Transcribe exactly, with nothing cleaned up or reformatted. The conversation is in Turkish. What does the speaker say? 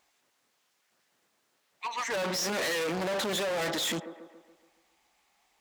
Olur ya bizim e, Murat Hoca vardı çünkü.